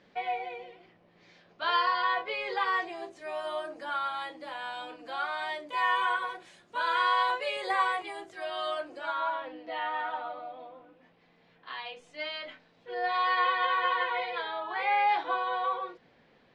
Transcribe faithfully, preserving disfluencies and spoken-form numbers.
Babylon, your throne gone down, gone down. Babylon, your throne gone down. I said, fly away home.